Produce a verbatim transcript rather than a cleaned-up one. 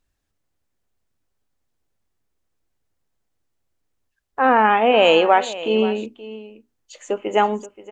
Ah, é, eu acho que, acho que se eu fizer um